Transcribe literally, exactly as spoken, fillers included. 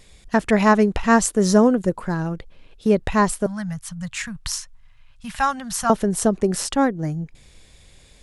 After having passed the zone of the crowd, he had passed the limits of the troops. He found himself in something startling.